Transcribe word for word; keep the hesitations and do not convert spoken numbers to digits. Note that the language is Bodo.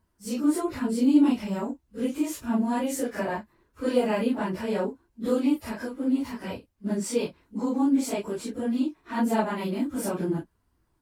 जिगुजौ थामजिनै मायथाइयाव ब्रिटिश फामुवारि सोरखारा फोलेरारि बान्थायाव दलित थाखोफोरनि थाखाय मोनसे गुबुन बिसायख'थिफोरनि हानजा बानायनो फोसावदोंमोन।